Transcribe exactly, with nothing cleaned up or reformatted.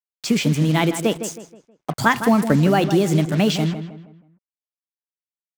Institutions in the United States, a platform for new ideas and information,